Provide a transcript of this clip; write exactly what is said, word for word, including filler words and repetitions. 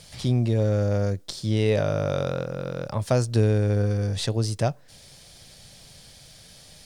King euh, qui est euh, en face de chez Rosita.